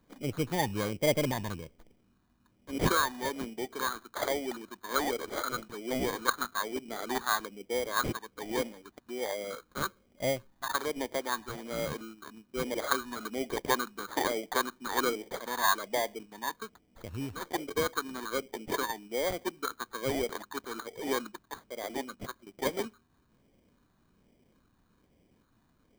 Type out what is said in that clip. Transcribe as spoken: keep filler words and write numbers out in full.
انت فاضي يعني ثلاث اربع درجات. ان شاء الله من بكره هتتحول وتتغير الحاله الجويه اللي احنا اتعودنا عليها على مدار عشرة ايام او اسبوع فات. اه تعرضنا طبعا زي ما زي ما لاحظنا لموجه كانت دافئه وكانت مائله للحراره على بعض المناطق. صحيح. لكن بدايه من الغد ان شاء الله هتبدا تتغير الكتل الهوائيه اللي بتاثر علينا بشكل كامل.